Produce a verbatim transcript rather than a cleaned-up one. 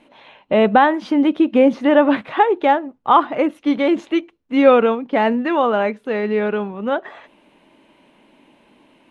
E, ben şimdiki gençlere bakarken ah eski gençlik diyorum. Kendim olarak söylüyorum bunu.